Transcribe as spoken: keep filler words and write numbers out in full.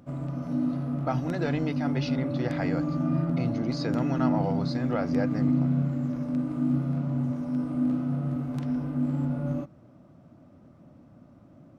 بهونه داریم یکم بشینیم توی حیاط. اینجوری صدامون هم آقا حسین رو اذیت نمی‌کنه.